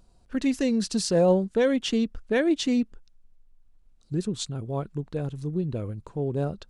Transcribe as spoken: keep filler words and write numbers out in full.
Pretty things to sell, very cheap, very cheap." Little Snow White looked out of the window and called out,